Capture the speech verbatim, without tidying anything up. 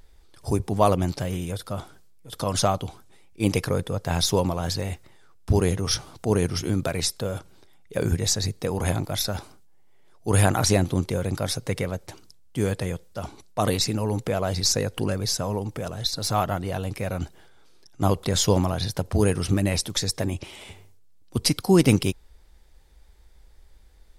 huippuvalmentajia, jotka, jotka on saatu integroitua tähän suomalaiseen purjehdus, purjehdusympäristöön ja yhdessä sitten urhean kanssa, urhean asiantuntijoiden kanssa tekevät työtä, jotta Pariisin olympialaisissa ja tulevissa olympialaisissa saadaan jälleen kerran nauttia suomalaisesta purjehdusmenestyksestä. Niin, mutta sitten kuitenkin